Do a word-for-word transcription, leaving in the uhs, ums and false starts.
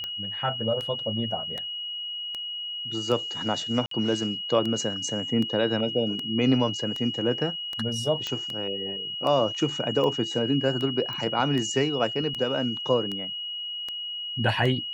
من حد بقاله فتره بيتعب يعني. بالظبط، احنا عشان نحكم لازم تقعد مثلا سنتين ثلاثة، مثلا مينيمم سنتين ثلاثة، بالظبط. تشوف اه آه، تشوف اداؤه في السنتين ثلاثة دول بقى- هيبقى عامل ازاي، وبعد كده نبدأ بقى نقارن يعني. ده حقيقي.